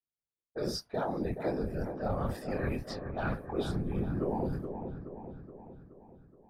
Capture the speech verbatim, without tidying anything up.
Azekka nekk ad beddeɣ ɣef tiɣilt aɛekkaz n Yillu.